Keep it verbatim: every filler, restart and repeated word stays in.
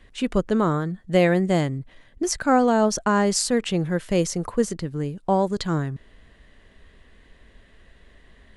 She put them on, there and then, Miss Carlyle's eyes searching her face inquisitively all the time.